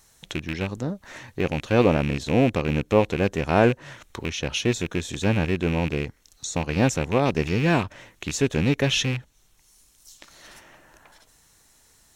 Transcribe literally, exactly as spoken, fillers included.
du jardin et rentrèrent dans la maison par une porte latérale pour y chercher ce que Suzanne avait demandé, sans rien savoir des vieillards qui se tenaient cachés.